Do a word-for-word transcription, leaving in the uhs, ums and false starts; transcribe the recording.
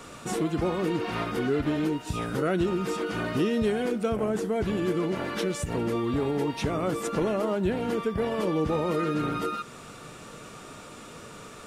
Судьбой любить, хранить и не давать в обиду шестую часть планеты голубой.